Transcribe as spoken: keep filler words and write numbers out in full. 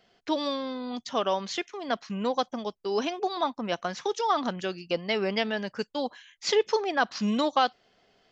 고통처럼 슬픔이나 분노 같은 것도 행복만큼 약간 소중한 감정이겠네? 왜냐면은 그 또 슬픔이나 분노가